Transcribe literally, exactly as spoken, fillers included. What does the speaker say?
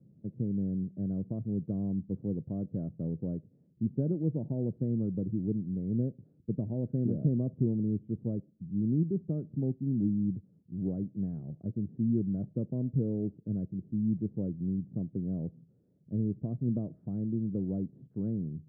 I came in, and I was talking with Dom before the podcast. I was like, he said it was a Hall of Famer, but he wouldn't name it. But the Hall of Famer yeah. came up to him, and he was just like, you need to start smoking weed right now. I can see you're messed up on pills, and I can see you just, like, need something else. And he was talking about finding the right strain.